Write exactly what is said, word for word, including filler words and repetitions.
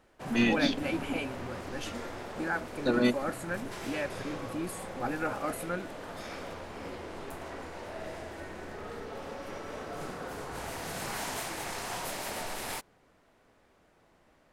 ماشي لعيب حالي دلوقتي ماشي بيلعب كان في ارسنال لعب في ريال بيتيس وبعدين راح ارسنال